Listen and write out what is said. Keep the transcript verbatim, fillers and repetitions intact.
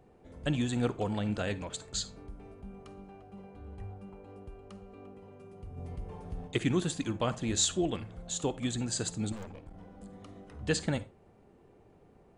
and using our online diagnostics. If you notice that your battery is swollen, stop using the system as normal. Disconnect